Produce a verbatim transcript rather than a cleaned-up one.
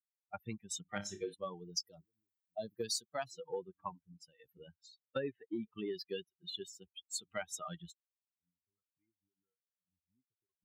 I think a suppressor goes well with this gun. Either go suppressor or the compensator for this. Both are equally as good. It's just the suppressor I just